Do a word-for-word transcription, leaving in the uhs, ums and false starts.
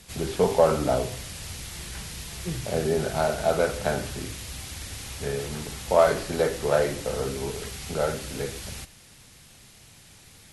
the so-called love, as in other countries. The boy select wife or girl select